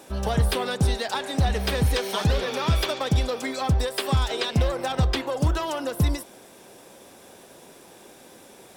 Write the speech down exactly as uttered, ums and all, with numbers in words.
But it's trying to change the acting that they face it. I know they not stop again to read up this far. And I know that the people who don't want to see me